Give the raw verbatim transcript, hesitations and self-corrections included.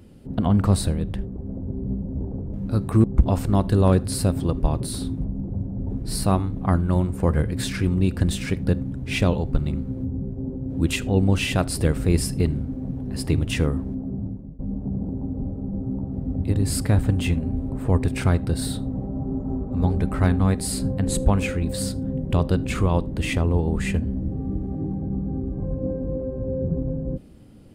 an onchocerid, a group of nautiloid cephalopods. Some are known for their extremely constricted shell opening, which almost shuts their face in as they mature. It is scavenging for detritus among the crinoids and sponge reefs dotted throughout the shallow ocean.